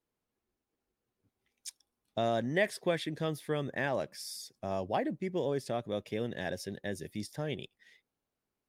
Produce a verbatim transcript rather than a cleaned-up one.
Uh, next question comes from Alex. Uh, why do people always talk about Calen Addison as if he's tiny?